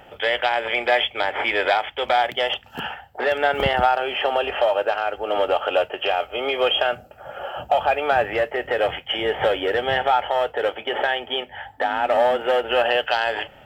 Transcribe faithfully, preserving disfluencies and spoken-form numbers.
به قزوین دشت مسیر رفت و برگشت. ضمناً محورهای شمالی فاقد هر گونه مداخلات جوی می باشند. آخرین وضعیت ترافیکی سایر محورها، ترافیک سنگین در آزاد راه قزوین